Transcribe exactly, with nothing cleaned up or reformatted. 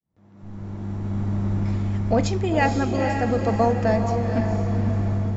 очень приятно было с тобой поболтать